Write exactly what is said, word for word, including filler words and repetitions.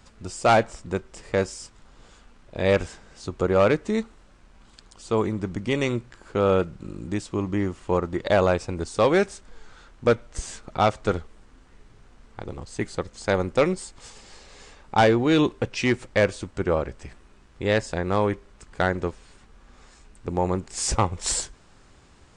the side that has air superiority. So in the beginning uh, this will be for the Allies and the Soviets, but after, I don't know, six or seven turns, I will achieve air superiority. Yes, I know it kind of, the moment sounds